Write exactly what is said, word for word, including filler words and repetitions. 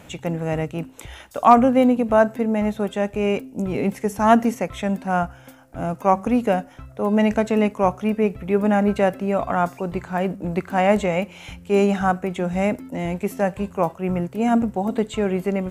Chicken वगैरह की। तो ऑर्डर देने के बाद फिर मैंने सोचा कि इसके साथ ही सेक्शन था क्रॉकरी का, तो मैंने कहा चले क्रॉकरी पे एक वीडियो बनानी चाहती है और आपको दिखाई दिखाया जाए कि यहाँ पे जो है किस तरह की क्रॉकरी मिलती है। यहाँ पे बहुत अच्छे और रीज़नेबल